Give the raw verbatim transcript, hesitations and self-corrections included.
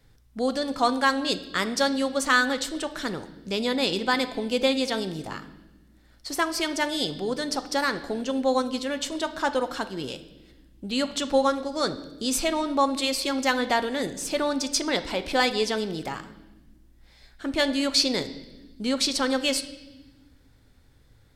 모든 건강 및 안전 요구 사항을 충족한 후 내년에 일반에 공개될 예정입니다. 수상수영장이 모든 적절한 공중보건 기준을 충족하도록 하기 위해 뉴욕주 보건국은 이 새로운 범주의 수영장을 다루는 새로운 지침을 발표할 예정입니다. 한편 뉴욕시는 뉴욕시 전역의 수...